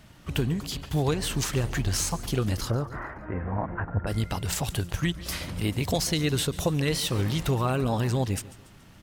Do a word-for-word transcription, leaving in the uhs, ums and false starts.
soutenue qui pourrait souffler à plus de cent kilomètres heure, des vents accompagnés par de fortes pluies. Il est déconseillé de se promener sur le littoral en raison des